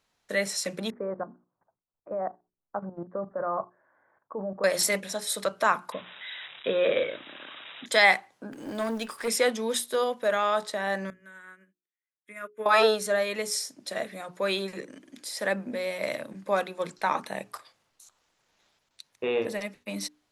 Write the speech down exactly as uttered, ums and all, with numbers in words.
Tre si è sempre difesa e ha vinto, però comunque è sempre stato sotto attacco. E, cioè, non dico che sia giusto, però cioè, non- prima o poi Israele, s- cioè, prima o poi si sarebbe un po' rivoltata, ecco. Cosa E ne pensi?